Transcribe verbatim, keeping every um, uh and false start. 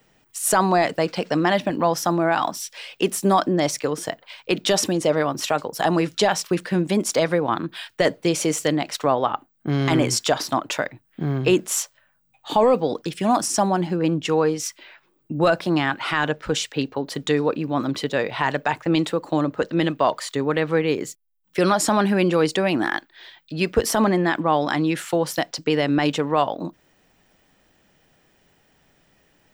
somewhere, they take the management role somewhere else. It's not in their skill set. It just means everyone struggles. And we've just, we've convinced everyone that this is the next roll up. Mm. And it's just not true. Mm. It's horrible if you're not someone who enjoys working out how to push people to do what you want them to do, how to back them into a corner, put them in a box, do whatever it is. If you're not someone who enjoys doing that, you put someone in that role and you force that to be their major role.